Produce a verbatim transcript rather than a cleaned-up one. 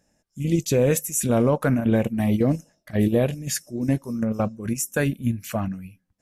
Ili ĉeestis la lokan lernejon kaj lernis kune kun la laboristaj infanoj.